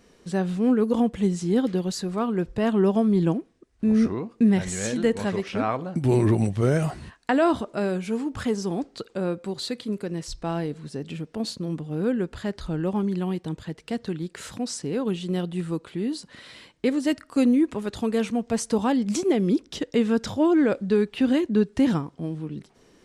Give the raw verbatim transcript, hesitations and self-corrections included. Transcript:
Nous avons le grand plaisir de recevoir le père Laurent Milan. Bonjour. Merci Manuel, d'être avec Charles. nous. Bonjour mon père. Alors, euh, je vous présente, euh, pour ceux qui ne connaissent pas, et vous êtes, je pense, nombreux, le prêtre Laurent Milan est un prêtre catholique français, originaire du Vaucluse, et vous êtes connu pour votre engagement pastoral dynamique et votre rôle de curé de terrain, on vous le dit.